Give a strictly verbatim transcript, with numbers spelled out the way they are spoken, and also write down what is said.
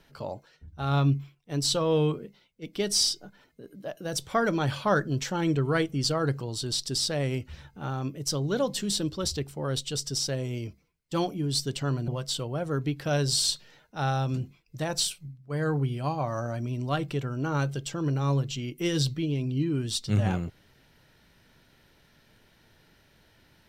Um, and so it gets, that, that's part of my heart in trying to write these articles, is to say, um, it's a little too simplistic for us just to say, don't use the term whatsoever, because um, that's where we are. I mean, like it or not, the terminology is being used mm-hmm. that